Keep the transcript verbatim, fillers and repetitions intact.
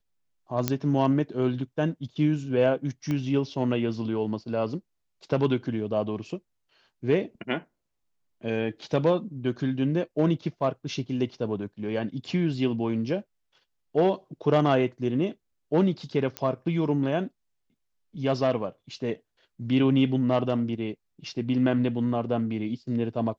Hazreti Muhammed öldükten iki yüz veya üç yüz yıl sonra yazılıyor olması lazım. Kitaba dökülüyor daha doğrusu. Ve Hı hı. e, kitaba döküldüğünde on iki farklı şekilde kitaba dökülüyor. Yani iki yüz yıl boyunca o Kur'an ayetlerini on iki kere farklı yorumlayan yazar var. İşte Biruni bunlardan biri, işte bilmem ne bunlardan biri, isimleri tam